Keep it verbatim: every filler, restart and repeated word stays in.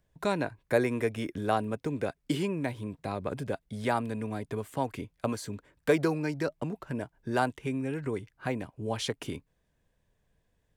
ꯑꯍꯣꯀꯥꯅ ꯀꯂꯤꯡꯒꯒꯤ ꯂꯥꯟ ꯃꯇꯨꯡꯗ ꯏꯍꯤꯡ ꯅꯥꯍꯤꯡ ꯇꯥꯕ ꯑꯗꯨꯗ ꯌꯥꯝꯅ ꯅꯨꯡꯉꯥꯏꯇꯕ ꯐꯥꯎꯈꯤ ꯑꯃꯁꯨꯡ ꯀꯩꯗꯧꯉꯩꯗ ꯑꯃꯨꯛ ꯍꯟꯅ ꯂꯥꯟꯊꯦꯡꯅꯔꯔꯣꯏ ꯍꯥꯏꯅ ꯋꯥꯁꯛꯈꯤ꯫